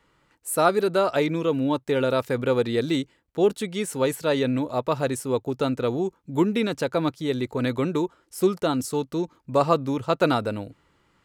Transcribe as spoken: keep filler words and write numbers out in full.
ಸಾವಿರದ ಐನೂರ ಮೂವತ್ತೇಳರ ಫೆಬ್ರವರಿಯಲ್ಲಿ, ಪೋರ್ಚುಗೀಸ್ ವೈಸ್ರಾಯ್ಯನ್ನು ಅಪಹರಿಸುವ ಕುತಂತ್ರವು ಗುಂಡಿನ ಚಕಮಕಿಯಲ್ಲಿ ಕೊನೆಗೊಂಡು ಸುಲ್ತಾನ್ ಸೋತು, ಬಹಾದ್ದೂರ್ ಹತನಾದನು.